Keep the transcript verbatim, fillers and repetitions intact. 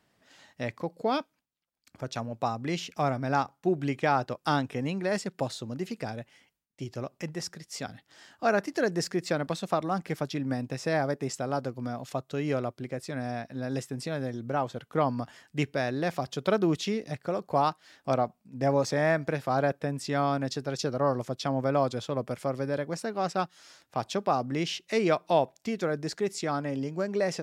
Ecco qua, facciamo publish, ora me l'ha pubblicato anche in inglese, posso modificare titolo e descrizione. Ora titolo e descrizione posso farlo anche facilmente se avete installato, come ho fatto io, l'applicazione, l'estensione del browser Chrome D P L, faccio traduci, eccolo qua. Ora devo sempre fare attenzione eccetera eccetera, ora lo facciamo veloce solo per far vedere questa cosa. Faccio publish e io ho titolo e descrizione in lingua inglese